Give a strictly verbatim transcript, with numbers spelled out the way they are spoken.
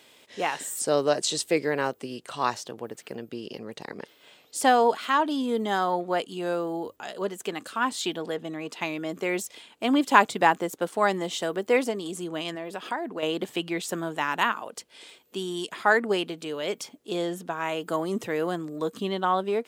Yes. So that's just figuring out the cost of what it's going to be in retirement. So how do you know what you what it's going to cost you to live in retirement? There's, and we've talked about this before in this show, but there's an easy way and there's a hard way to figure some of that out. The hard way to do it is by going through and looking at all of your